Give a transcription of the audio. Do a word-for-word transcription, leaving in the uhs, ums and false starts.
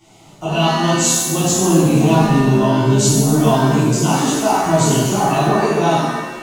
about what's what's going to be happening with all this and where it all leads. Not just about President Trump. I worry about